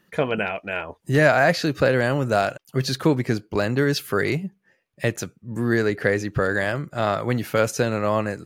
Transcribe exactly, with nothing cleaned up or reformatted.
coming out now. Yeah, I actually played around with that, which is cool because Blender is free. It's a really crazy program. Uh, when you first turn it on, it